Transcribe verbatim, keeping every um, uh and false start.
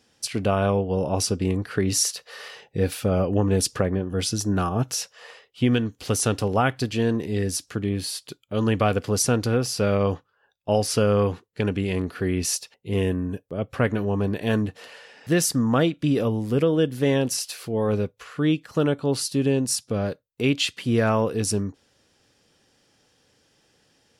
Estradiol will also be increased if a woman is pregnant versus not. Human placental lactogen is produced only by the placenta, so also going to be increased in a pregnant woman. And this might be a little advanced for the preclinical students, but H P L is important.